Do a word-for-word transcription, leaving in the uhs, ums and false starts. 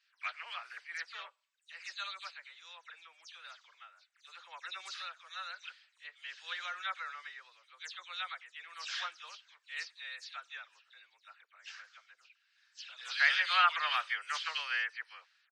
Pues no, al decir esto, es que ¿sabes lo que pasa? Que yo aprendo mucho de las cornadas. Entonces, como aprendo mucho de las cornadas, eh, me puedo llevar una, pero no me llevo dos. Lo que he hecho con Lama, que tiene unos cuantos, es eh, saltearlos en el montaje para que parezcan menos. O sea, hay de toda la programación, no solo de tiempo.